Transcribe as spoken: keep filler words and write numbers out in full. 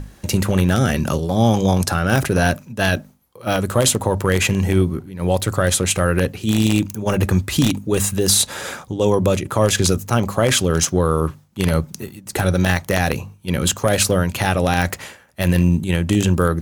nineteen twenty-nine, a long, long time after that, that uh, the Chrysler Corporation, who, you know, Walter Chrysler started it, he wanted to compete with this lower budget cars because at the time Chryslers were, you know, it's kind of the Mac Daddy. You know, it was Chrysler and Cadillac, and then, you know, Duesenberg,